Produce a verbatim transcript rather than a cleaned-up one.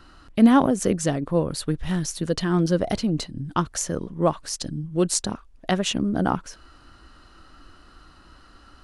In our zigzag course we passed through the towns of Ettington, Oxhill, Roxton, Woodstock, Evesham, and Oxford.